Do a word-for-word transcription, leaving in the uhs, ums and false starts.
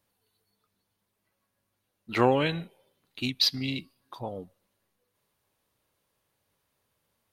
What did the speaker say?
Drawing keeps me calm.